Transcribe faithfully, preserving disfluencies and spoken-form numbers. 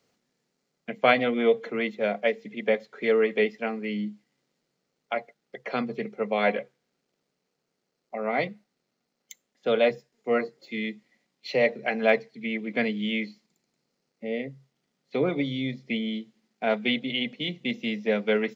And finally, we will create a I C P Bex query based on the accompanied provider. All right. So let's first to check analytics view. We're going to use. Okay. So when we use the uh, V B A P, this is a very